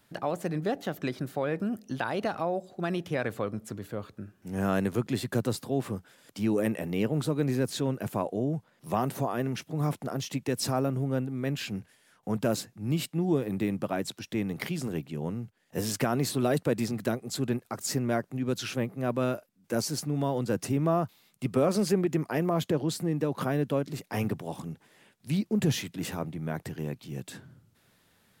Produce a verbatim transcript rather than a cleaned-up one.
Außer den wirtschaftlichen Folgen leider auch humanitäre Folgen zu befürchten. Ja, eine wirkliche Katastrophe. Die U N-Ernährungsorganisation F A O warnt vor einem sprunghaften Anstieg der Zahl an hungernden Menschen. Und das nicht nur in den bereits bestehenden Krisenregionen. Es ist gar nicht so leicht, bei diesen Gedanken zu den Aktienmärkten überzuschwenken, aber das ist nun mal unser Thema. Die Börsen sind mit dem Einmarsch der Russen in der Ukraine deutlich eingebrochen. Wie unterschiedlich haben die Märkte reagiert?